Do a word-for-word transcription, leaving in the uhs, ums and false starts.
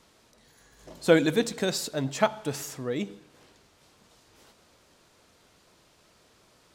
So Leviticus and chapter three.